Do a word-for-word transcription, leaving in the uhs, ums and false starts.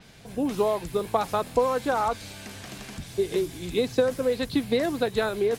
Alguns jogos do ano passado foram adiados. E, e, e esse ano também já tivemos adiamento